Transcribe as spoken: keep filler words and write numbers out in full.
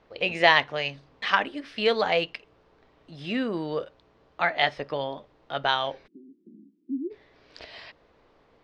Exactly. How do you feel like you are ethical about